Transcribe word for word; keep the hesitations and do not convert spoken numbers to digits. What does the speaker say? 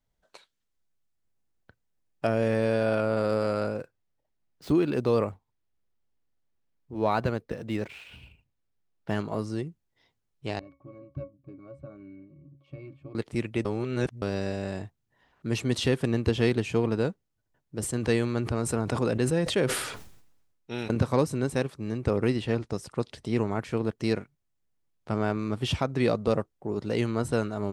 آه... سوء الإدارة وعدم التقدير. فاهم قصدي؟ يعني تكون انت ب- مثلا شايل شغل كتير جدا ومش متشاف ان انت شايل الشغل ده، بس انت يوم ما انت مثلا هتاخد اجازة هيتشاف. امم. انت خلاص الناس عرفت ان انت اوريدي شايل تاسكات كتير ومعاك شغل كتير، فما ما فيش حد بيقدرك، وتلاقيهم مثلا اما